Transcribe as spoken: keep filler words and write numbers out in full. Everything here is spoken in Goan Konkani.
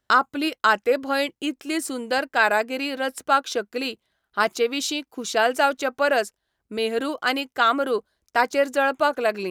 आपली आतेभयण इतली सुंदर कारागिरी रचपाक शकली हाचेविशीं खुशाल जावचे परस मेहरू आनी कामरू ताचेर जळपाक लागलीं.